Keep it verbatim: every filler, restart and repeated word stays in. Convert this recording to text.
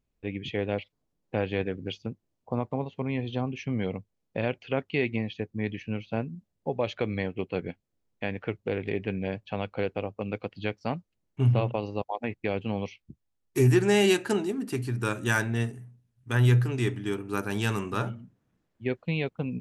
gibi şeyler tercih edebilirsin. Konaklamada sorun yaşayacağını düşünmüyorum. Eğer Trakya'ya genişletmeyi düşünürsen o başka bir mevzu tabii. Yani Kırklareli, Edirne, Çanakkale taraflarında katacaksan Hı daha hı. fazla zamana ihtiyacın olur. Edirne'ye yakın değil mi Tekirdağ? Yani ben yakın diye biliyorum zaten yanında. Yakın yakın